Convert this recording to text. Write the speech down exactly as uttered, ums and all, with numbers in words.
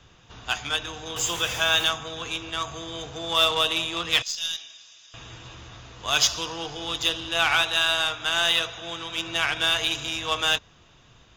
أحمده سبحانه إنه هو ولي الإحسان، وأشكره جل على ما يكون من نعمائه وما